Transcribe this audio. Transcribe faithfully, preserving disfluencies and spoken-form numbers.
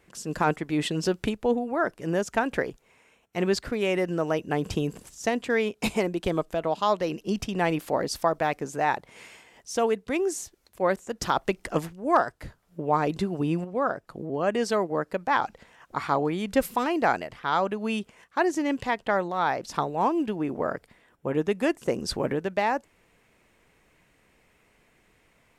and contributions of people who work in this country. And it was created in the late nineteenth century, and it became a federal holiday in eighteen ninety-four, as far back as that. So it brings forth the topic of work. Why do we work? What is our work about? How are you defined on it? How do we? How does it impact our lives? How long do we work? What are the good things? What are the bad?